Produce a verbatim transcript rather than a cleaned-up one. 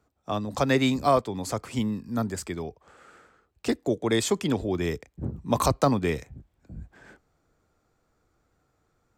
あのカネリンアートの作品なんですけど、結構これ初期の方で、まあ、買ったので